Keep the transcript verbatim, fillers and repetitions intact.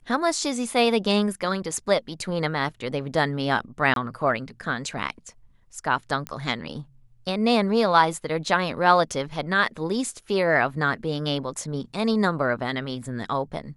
How much does he say the gang's going to split between 'em after they've done me up brown according to contract?" scoffed Uncle Henry. And Nan realized that her giant relative had not the least fear of not being able to meet any number of enemies in the open.